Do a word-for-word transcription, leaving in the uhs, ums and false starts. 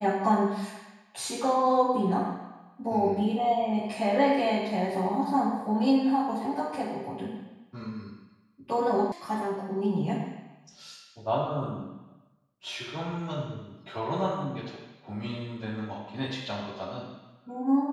약간 직업이나 뭐 음. 미래 계획에 대해서 항상 고민하고 생각해 보거든. 음음. 너는 어떻게 가장 고민이야? 어 나는 지금은 결혼하는 게 더 고민되는 것 같긴 해, 직장보다는.